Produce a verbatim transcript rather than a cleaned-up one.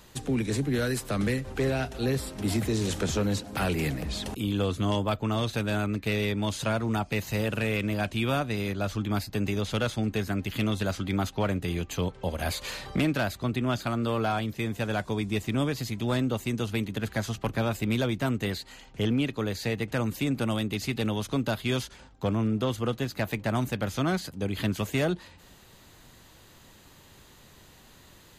públiques i privades també per a les visites de les persones alienes. Y los no vacunados tendrán que mostrar una P C R negativa de las últimas setenta y dos horas o un test de antígenos de las últimas cuarenta y ocho horas. Mientras, continúa escalando la incidencia de la COVID diecinueve, se sitúa en doscientos veintitrés casos por cada cien mil habitantes. El miércoles se detectaron ciento noventa y siete nuevos contagios, con un, dos brotes que afectan a once personas de origen social.